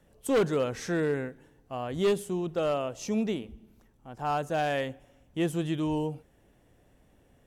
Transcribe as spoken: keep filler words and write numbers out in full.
作者是呃耶稣的兄弟啊，他在耶稣基督